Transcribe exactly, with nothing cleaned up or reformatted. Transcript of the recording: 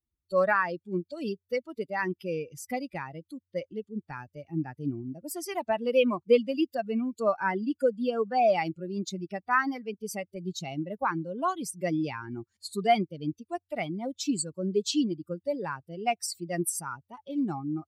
rai punto it potete anche scaricare tutte le puntate andate in onda. Questa sera parleremo del delitto avvenuto a Lico di Eubea in provincia di Catania il ventisette dicembre, quando Loris Gagliano, studente ventiquattrenne, ha ucciso con decine di coltellate l'ex fidanzata e il nonno